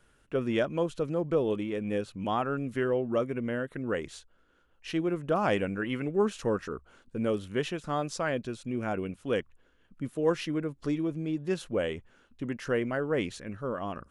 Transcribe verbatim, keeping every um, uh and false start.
of the utmost of nobility in this modern, virile, rugged American race, she would have died under even worse torture than those vicious Han scientists knew how to inflict, before she would have pleaded with me this way to betray my race and her honor.